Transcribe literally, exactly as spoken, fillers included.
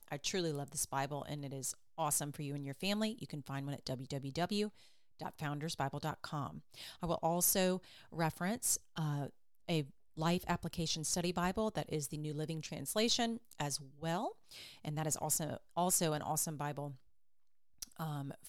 I truly love this Bible, and it is awesome for you and your family. You can find one at w w w dot founders bible dot com. I will also reference uh, a Life Application Study Bible that is the New Living Translation as well, and that is also also an awesome Bible um,